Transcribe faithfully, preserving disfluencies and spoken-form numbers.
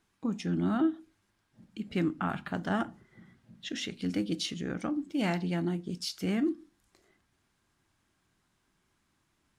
ucunu ipim arkada şu şekilde geçiriyorum. Diğer yana geçtim.